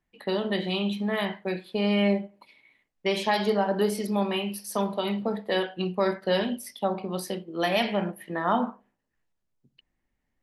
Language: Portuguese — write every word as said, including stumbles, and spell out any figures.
ficando a gente, né? Porque deixar de lado esses momentos que são tão importan- importantes, que é o que você leva no final,